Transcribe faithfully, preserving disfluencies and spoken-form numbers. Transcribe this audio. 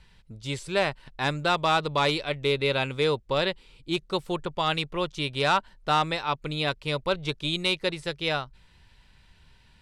जिसलै अहमदाबाद ब्हाई अड्डे दे रनवेऽ उप्पर इक फुट्ट पानी भरोची गेआ तां में अपनियें अक्खें उप्पर जकीन नेईं करी सकेआ।